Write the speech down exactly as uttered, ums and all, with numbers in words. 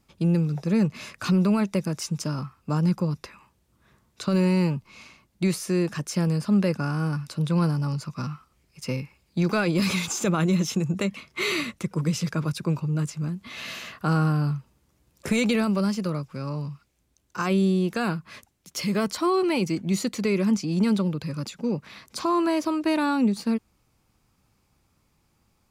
있는 분들은 감동할 때가 진짜 많을 것 같아요. 저는 뉴스 같이 하는 선배가 전종환 아나운서가 이제 육아 이야기를 진짜 많이 하시는데 듣고 계실까 봐 조금 겁나지만 아, 그 얘기를 한번 하시더라고요. 아이가 제가 처음에 이제 뉴스투데이를 한 지 이 년 정도 돼가지고 처음에 선배랑 뉴스 할